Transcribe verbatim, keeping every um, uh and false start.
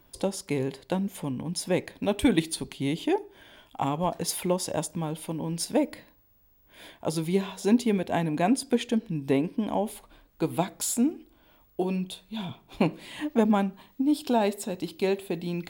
das Geld dann von uns weg. Natürlich zur Kirche, aber es floss erstmal von uns weg. Also wir sind hier mit einem ganz bestimmten Denken aufgewachsen und ja, wenn man nicht gleichzeitig Geld verdienen